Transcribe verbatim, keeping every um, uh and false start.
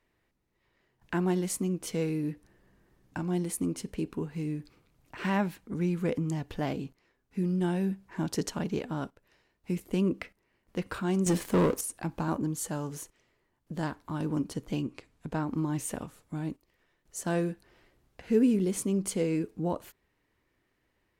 Am I listening to, am I listening to people who have rewritten their play, who know how to tidy it up, who think the kinds of thoughts about themselves that I want to think about myself, right? So who are you listening to? What